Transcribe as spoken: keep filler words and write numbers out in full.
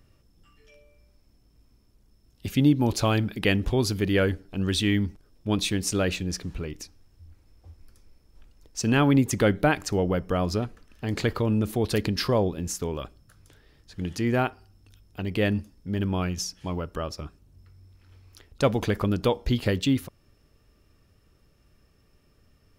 If you need more time, again pause the video and resume once your installation is complete. So now we need to go back to our web browser and click on the Forte Control installer. So I'm going to do that, and again minimize my web browser. Double click on the .pkg file.